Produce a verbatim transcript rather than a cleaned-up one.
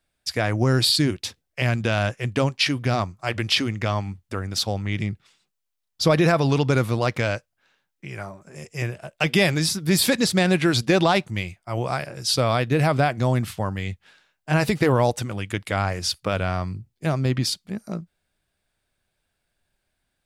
this guy, wear a suit and, uh, and don't chew gum. I'd been chewing gum during this whole meeting. So I did have a little bit of a, like a, you know, and again, these, these fitness managers did like me. I, I, so I did have that going for me. And I think they were ultimately good guys, but, um, you know, maybe, you know,